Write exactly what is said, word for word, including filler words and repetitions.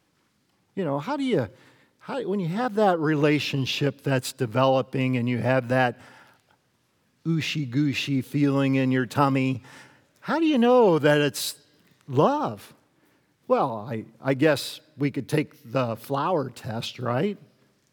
You know, how do you, how, when you have that relationship that's developing and you have that ooshy-gooshy feeling in your tummy, how do you know that it's love? Well, I, I guess we could take the flower test, right?